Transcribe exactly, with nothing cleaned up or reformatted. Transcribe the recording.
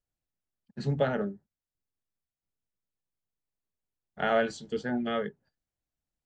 Es un pájaro. Ah, vale, entonces es un ave.